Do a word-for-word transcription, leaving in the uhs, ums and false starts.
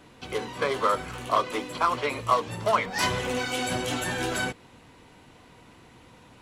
in favor of the counting of points.